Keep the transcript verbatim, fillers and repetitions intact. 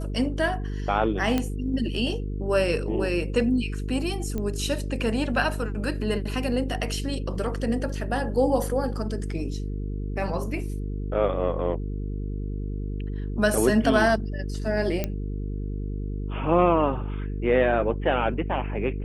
انت تعلم. عايز تعمل ايه و... مم. وتبني اكسبيرينس وتشفت كارير بقى فور جود للحاجه اللي انت اكشلي ادركت ان انت بتحبها جوه فروع الكونتنت كريشن. فاهم قصدي؟ اه اه اه. طب بس انت انتي. بقى بتشتغل ايه؟ ها. يا بصي انا عديت على حاجات